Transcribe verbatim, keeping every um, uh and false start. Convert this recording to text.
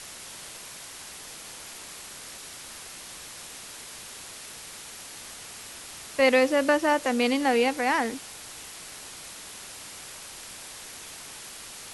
Pero esa es basada también en la vida real.